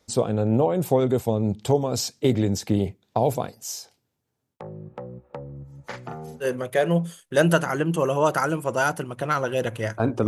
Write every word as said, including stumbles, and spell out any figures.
zu einer neuen Folge von Thomas Eglinski auf eins. المكانه لا انت اتعلمت ولا هو اتعلم فضيعت المكان على غيرك يعني. انت